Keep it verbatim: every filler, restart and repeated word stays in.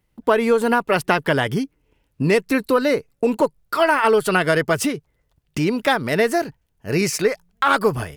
परियोजना प्रस्तावका लागि नेतृत्वले उनको कडा आलोचना गरेपछि टिमका मेनेजर रिसले आगो भए।